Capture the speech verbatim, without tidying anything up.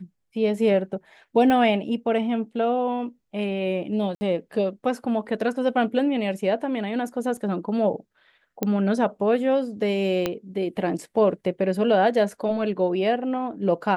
Sí, es cierto. Bueno, ven, y por ejemplo, eh, no sé, que, pues como que otras cosas, por ejemplo, en mi universidad también hay unas cosas que son como, como unos apoyos de, de transporte, pero eso lo da ya es como el gobierno local.